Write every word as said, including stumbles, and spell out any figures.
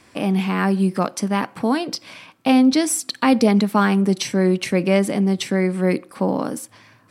and how you got to that point, and just identifying the true triggers and the true root cause.